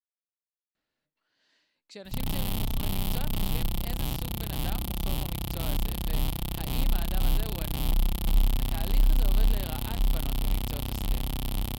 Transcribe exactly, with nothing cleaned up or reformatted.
כשאנשים שבוחרים מקצוע, חושבים איזה סוג בן אדם בוחר במקצוע הזה, והאם האדם הזה הוא אני. התהליך הזה עובד לרעת בנות במקצועות הסטם.